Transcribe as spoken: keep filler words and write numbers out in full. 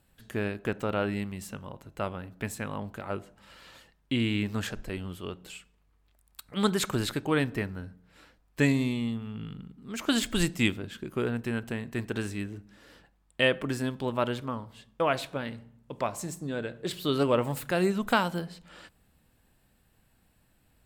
que, que a tourada e a missa, malta. Está bem, pensem lá um bocado e não chateiem os outros. Uma das coisas que a quarentena tem... umas coisas positivas que a quarentena tem, tem trazido é, por exemplo, lavar as mãos. Eu acho bem. Opa, sim senhora, as pessoas agora vão ficar educadas.